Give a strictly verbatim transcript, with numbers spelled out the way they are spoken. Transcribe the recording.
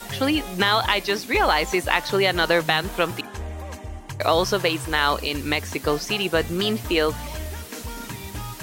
Actually, now I just realized it's actually another band from the also based now in Mexico City, but Meanfield